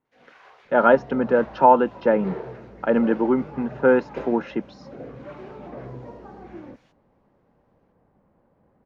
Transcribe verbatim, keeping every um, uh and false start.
Er reiste mit der Charlotte Jane, einem der berühmten First Four Ships.